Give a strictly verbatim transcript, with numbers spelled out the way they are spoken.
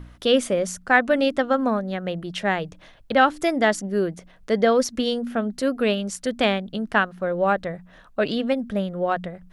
cases, carbonate of ammonia may be tried. It often does good, the dose being from two grains to ten in camphor water, or even plain water.